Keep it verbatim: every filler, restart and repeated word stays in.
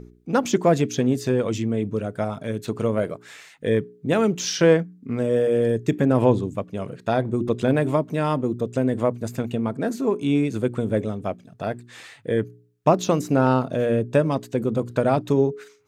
Na przykładzie pszenicy, ozimej, buraka cukrowego. Miałem trzy typy nawozów wapniowych. Tak? Był to tlenek wapnia, był to tlenek wapnia z tlenkiem magnezu i zwykły węglan wapnia. Tak? Patrząc na temat tego doktoratu,